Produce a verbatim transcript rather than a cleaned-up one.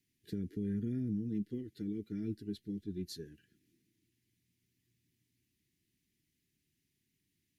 Tapoera non importa lo que alteres pote dicer.